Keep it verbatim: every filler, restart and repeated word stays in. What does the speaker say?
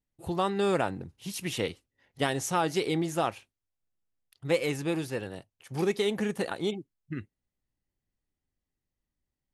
okuldan ne öğrendim? Hiçbir şey. Yani sadece emizar ve ezber üzerine. Buradaki en kriter... en- Hı.